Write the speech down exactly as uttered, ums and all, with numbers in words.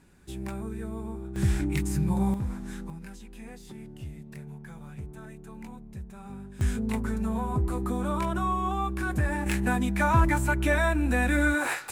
いつも同じ景色でも変わりたいと思ってた。僕の心の奥で何かが叫んでる。